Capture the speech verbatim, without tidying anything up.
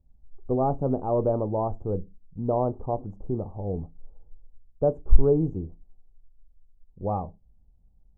the last time that Alabama lost to a non-conference team at home. That's crazy. Wow.